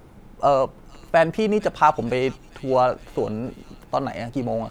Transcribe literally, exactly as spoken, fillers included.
เออแฟนพี่นี่จะพาผมไปทัวร์สวนตอนไหนอะกี่โมงอะ